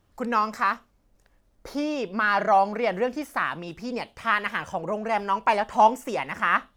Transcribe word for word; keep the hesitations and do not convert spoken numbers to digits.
คุณน้องคะพี่มาร้องเรียนเรื่องที่สามีพี่เนี่ยทานอาหารของโรงแรมน้องไปแล้วท้องเสียนะคะ